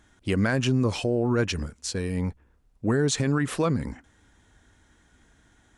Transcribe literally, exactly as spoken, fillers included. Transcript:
He imagined the whole regiment saying, "Where's Henry Fleming?"